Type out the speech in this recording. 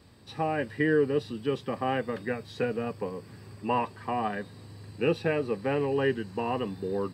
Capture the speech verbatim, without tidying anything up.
Hive here, this is just a hive I've got set up, a mock hive. This has a ventilated bottom board.